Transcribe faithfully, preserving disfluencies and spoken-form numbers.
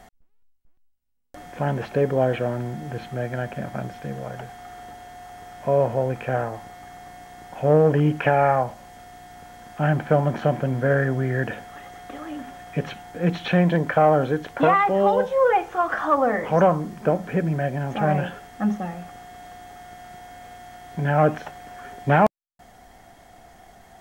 Find the stabilizer on this Megan. I can't find the stabilizer. Oh, holy cow. Holy cow. I'm filming something very weird. What is it doing? It's it's changing colors. It's purple. Yeah, I told you I saw colors. Hold on. Don't hit me, Megan. I'm sorry. trying to... I'm sorry. Now it's... Now